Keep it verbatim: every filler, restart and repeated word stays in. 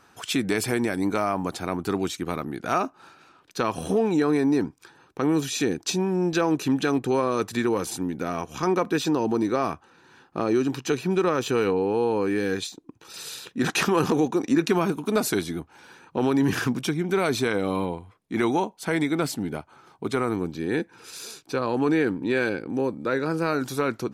혹시 내 사연이 아닌가 한번 잘 한번 들어보시기 바랍니다. 자, 홍영애님, 박명수 씨, 친정 김장 도와드리러 왔습니다. 환갑 되신 어머니가 아, 요즘 부쩍 힘들어하셔요. 예, 이렇게만 하고 끝, 이렇게만 하고 끝났어요 지금. 어머님이 무척 힘들어하셔요. 이러고 사연이 끝났습니다. 어쩌라는 건지. 자, 어머님, 예, 뭐 나이가 한 살, 두 살 더